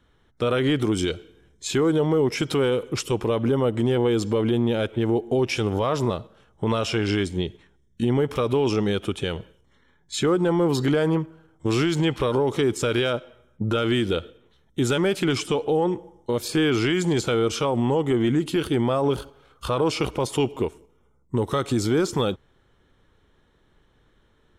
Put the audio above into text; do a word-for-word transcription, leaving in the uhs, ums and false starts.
Дорогие друзья, сегодня мы, учитывая, что проблема гнева и избавления от него очень важна в нашей жизни, и мы продолжим эту тему. Сегодня мы взглянем в жизни пророка и царя Давида и заметили, что он во всей жизни совершал много великих и малых хороших поступков. Но, как известно,